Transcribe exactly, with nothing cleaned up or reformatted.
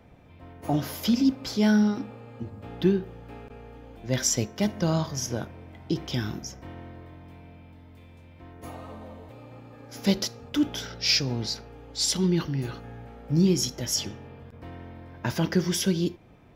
En Philippiens deux, versets quatorze et quinze. Faites toutes choses sans murmure ni hésitation, afin que vous soyez